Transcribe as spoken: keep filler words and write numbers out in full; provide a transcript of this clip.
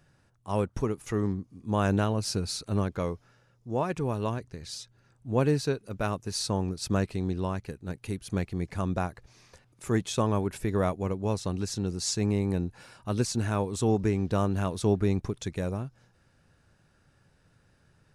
I would put it through my analysis and I go, why do I like this? What is it about this song that's making me like it? And it keeps making me come back. For each song I would figure out what it was. I'd listen to the singing and I'd listen to how it was all being done, how it was all being put together.